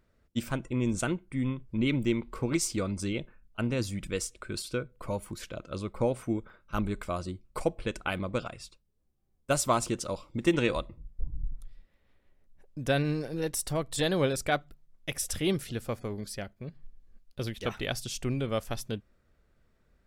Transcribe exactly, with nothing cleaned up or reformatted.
Die fand in den Sanddünen neben dem Korission-See an der Südwestküste Korfus statt. Also Korfu haben wir quasi komplett einmal bereist. Das war's jetzt auch mit den Drehorten. Dann let's talk general. Es gab extrem viele Verfolgungsjagden. Also ich glaube, ja. Die erste Stunde war fast eine